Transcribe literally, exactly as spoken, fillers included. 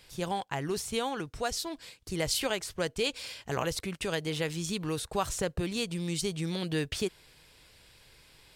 qui rend à l'océan le poisson qu'il a surexploité. Alors la sculpture est déjà visible au square Sapelier du musée du Mont de Piété.